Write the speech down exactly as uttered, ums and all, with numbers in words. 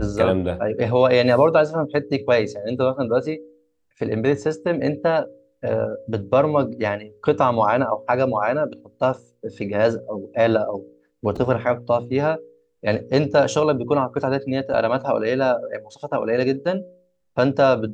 الكلام بالظبط. ده. ايوه هو يعني برضه عايز افهم الحته دي كويس. يعني انت مثلا دلوقتي في الامبيدد سيستم انت آه، بتبرمج يعني قطعه معينه او حاجه معينه بتحطها في في جهاز او اله او وتفر حاجه بتحطها فيها. يعني انت شغلك بيكون على القطعه ديت ان هي تبقى راماتها قليله، يعني مواصفاتها قليله جدا، فانت